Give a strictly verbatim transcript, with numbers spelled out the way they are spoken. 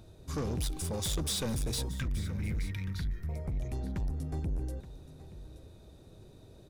Probes for subsurface readings.